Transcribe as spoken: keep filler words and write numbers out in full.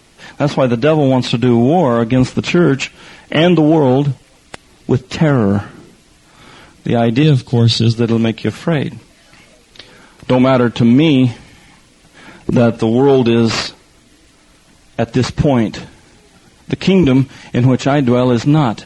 That's why the devil wants to do war against the church and the world with terror. The idea, of course, is that it'll make you afraid. Don't matter to me that the world is at this point. The kingdom in which I dwell is not